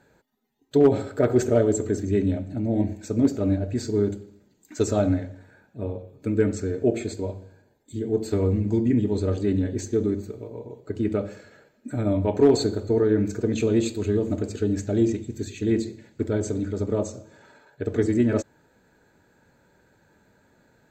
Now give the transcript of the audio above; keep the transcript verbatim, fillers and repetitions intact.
То, как выстраивается произведение, оно, с одной стороны, описывает социальные э, тенденции общества, и от э, глубин его зарождения исследует э, какие-то э, вопросы, которые, с которыми человечество живет на протяжении столетий и тысячелетий, пытается в них разобраться. Это произведение